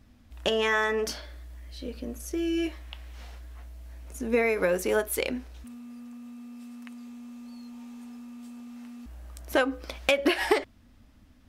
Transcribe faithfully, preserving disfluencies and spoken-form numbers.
And as you can see, it's very rosy. Let's see. So it